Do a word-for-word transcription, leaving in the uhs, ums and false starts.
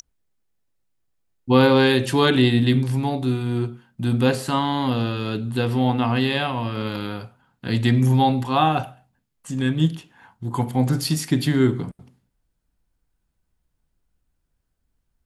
Ouais, ouais, tu vois, les, les mouvements de, de bassin, euh, d'avant en arrière, euh, avec des mouvements de bras dynamiques, on comprend tout de suite ce que tu veux, quoi.